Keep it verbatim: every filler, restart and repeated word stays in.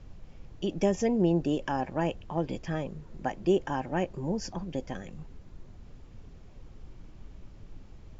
It doesn't mean they are right all the time, but they are right most of the time.